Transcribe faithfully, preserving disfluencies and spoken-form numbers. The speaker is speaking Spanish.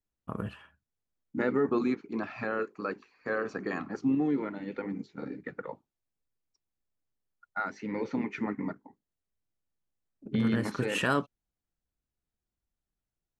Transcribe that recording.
A ver. Never believe in a heart like hers again. Es muy buena, yo también se la dediqué, pero ah, sí, me gusta mucho Marky Marco. No Y la he no sé, escuchado.